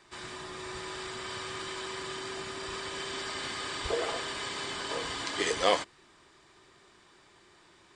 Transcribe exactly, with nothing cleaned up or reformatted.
Eh, no.